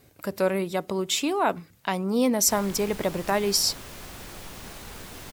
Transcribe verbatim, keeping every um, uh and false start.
которые я получила, они на самом деле приобретались